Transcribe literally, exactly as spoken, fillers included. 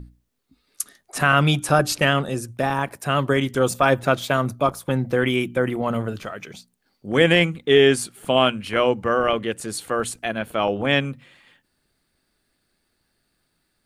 Tommy touchdown is back. Tom Brady throws five touchdowns. Bucs win thirty-eight thirty-one over the Chargers. Winning is fun. Joe Burrow gets his first N F L win.